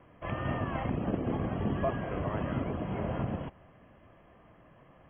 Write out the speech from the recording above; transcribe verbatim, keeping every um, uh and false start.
Fuck the line out.